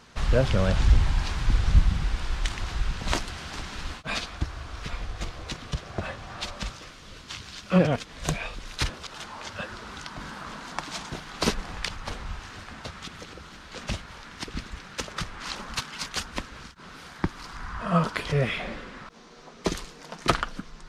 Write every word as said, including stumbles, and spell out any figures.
Definitely. Yeah. Okay.